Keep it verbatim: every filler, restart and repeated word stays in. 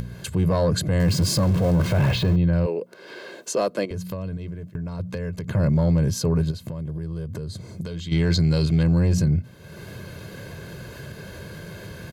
we've all experienced in some form or fashion, you know. So I think it's fun, and even if you're not there at the current moment, it's sort of just fun to relive those those years and those memories. And